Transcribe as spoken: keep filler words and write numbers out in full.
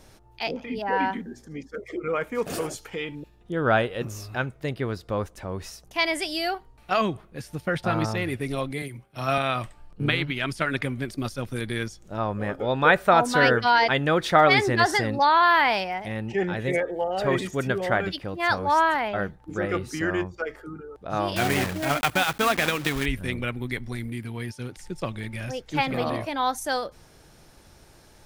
Uh, why, do you, yeah. why do you do this to me, Sykkuno? I feel toast pain. You're right. It's. I think it was both toast. Ken, is it you? Oh, it's the first time uh, we say anything all game. Uh, maybe. I'm starting to convince myself that it is. Oh man. Well, my thoughts oh my are. God. I know Charlie's Ken innocent. Doesn't lie. And Ken I think Toast He's wouldn't have tried honest. to kill Toast lie. or He's Ray. Like a bearded so. Oh, I mean, I, I feel like I don't do anything, but I'm gonna get blamed either way. So it's it's all good, guys. Wait, Ken, but you can also.